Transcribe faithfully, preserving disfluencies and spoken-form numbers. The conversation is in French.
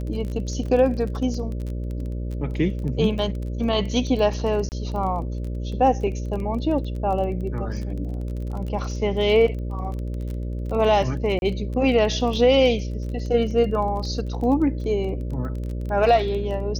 il était psychologue de prison. Ok. Mm-hmm. Et il m'a, il m'a dit qu'il a fait aussi, enfin, je sais pas, c'est extrêmement dur. Tu parles avec des ouais. personnes incarcérées. Enfin, voilà, ouais. c'est, et du coup, il a changé, il s'est spécialisé dans ce trouble qui est. Ouais. Bah voilà, il y, y a aussi